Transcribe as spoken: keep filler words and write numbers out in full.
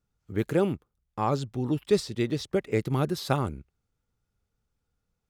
وکرم! از بُولُتھ ژےٚ سٹیجس پیٹھ اعتماد سان۔